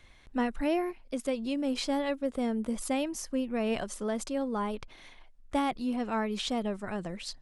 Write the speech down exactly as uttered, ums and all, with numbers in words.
My prayer is that you may shed over them the same sweet ray of celestial light that you have already shed over others.